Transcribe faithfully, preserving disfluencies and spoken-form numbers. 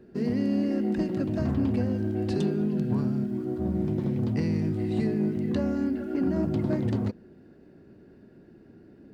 Pick a bag and get to work. If you don't, you're not going to